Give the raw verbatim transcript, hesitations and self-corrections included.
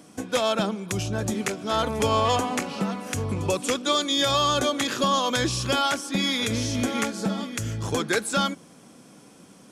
دارم گوش ندی به حرفاش، با تو دنیا رو میخوام عشق عزیزم، خودتم